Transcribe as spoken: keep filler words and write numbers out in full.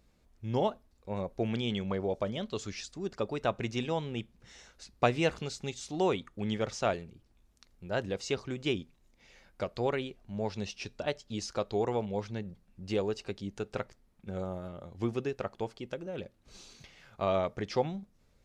Но, по мнению моего оппонента, существует какой-то определенный поверхностный слой универсальный, да, для всех людей, который можно считать и из которого можно делать какие-то трак... э, выводы, трактовки и так далее. Э, причем